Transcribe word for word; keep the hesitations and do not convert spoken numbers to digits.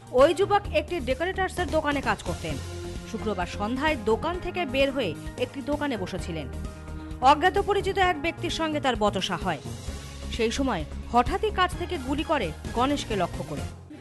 ওই যুবক একটি ডেকোরেটরসের দোকানে কাজ করতেন। শুক্রবার সন্ধ্যায় দোকান থেকে বের হয়ে একটি দোকানে বসেছিলেন। অজ্ঞাত পরিচিত এক ব্যক্তির সঙ্গে তার বচসা হয়। সেই সময় হঠাৎই কাছ থেকে গুলি করে গণেশকে লক্ষ্য করে।